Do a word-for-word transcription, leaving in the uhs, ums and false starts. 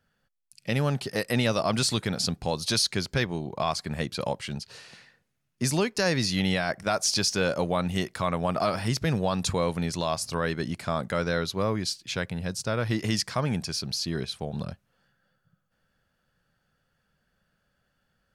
Anyone, any other? I'm just looking at some pods just because people asking heaps of options. Is Luke Davies-Uniacke, that's just a, a one-hit kind of one. Oh, he's been one twelve in his last three, but you can't go there as well. You're shaking your head, Stato. He, he's coming into some serious form, though.